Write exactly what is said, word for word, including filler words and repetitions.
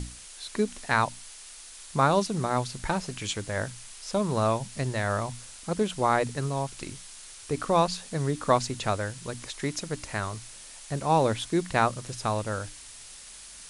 Scooped out. Miles and miles of passages are there, some low and narrow, others wide and lofty. They cross and recross each other like the streets of a town, and all are scooped out of the solid earth.